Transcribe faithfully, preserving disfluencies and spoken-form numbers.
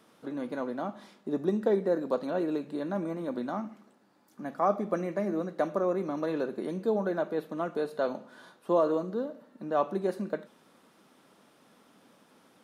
அப்படின்னு வைக்கிறேன் அப்படின்னா இது பிளிங்க் ஆகிட்டே இருக்குது பார்த்தீங்களா. இதுக்கு என்ன மீனிங் அப்படின்னா நான் காப்பி பண்ணிட்டேன், இது வந்து டெம்பரவரி மெமரியில் இருக்குது, எங்கே கொண்டு நான் பேஸ்ட் பண்ணாலும் பேஸ்ட் ஆகும். ஸோ அது வந்து இந்த அப்ளிகேஷன் கட்